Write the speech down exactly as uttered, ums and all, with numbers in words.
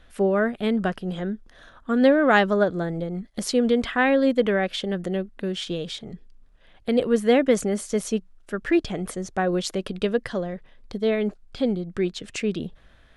for and Buckingham, on their arrival at London, assumed entirely the direction of the negotiation, and it was their business to seek for pretenses by which they could give a colour to their intended breach of treaty.